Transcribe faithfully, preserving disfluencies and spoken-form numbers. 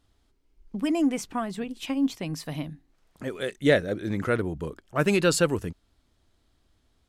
Winning this prize really changed things for him. It, it, yeah, an incredible book. I think it does several things.